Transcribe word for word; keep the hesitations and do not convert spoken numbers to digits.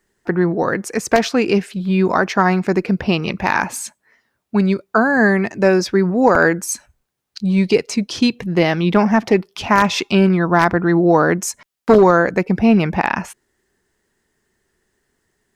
rewards, especially if you are trying for the companion pass. When you earn those rewards, you get to keep them. You don't have to cash in your rapid rewards for the companion pass.